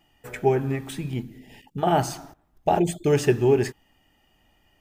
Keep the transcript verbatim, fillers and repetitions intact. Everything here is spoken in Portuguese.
futebol ele não ia conseguir. Mas, para os torcedores